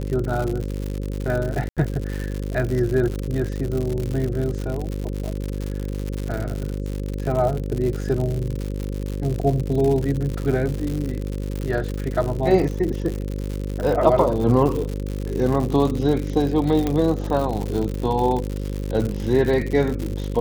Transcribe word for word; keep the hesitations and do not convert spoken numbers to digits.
questionadas a, a dizer que tinha sido uma invenção, opa, uh, sei lá, teria que ser um, um complô ali muito grande e, e acho que ficava mal. É, sim, sim. Agora, opa, eu não eu não estou a dizer que seja uma invenção, eu estou a dizer é que é,